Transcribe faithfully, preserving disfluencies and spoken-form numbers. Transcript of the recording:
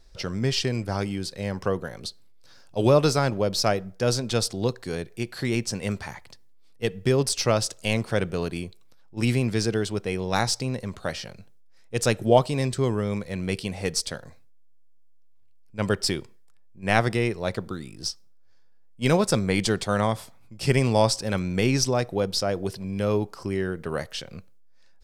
your mission, values, and programs. A well-designed website doesn't just look good, it creates an impact. It builds trust and credibility, leaving visitors with a lasting impression. It's like walking into a room and making heads turn. Number two, navigate like a breeze. You know what's a major turnoff? Getting lost in a maze-like website with no clear direction.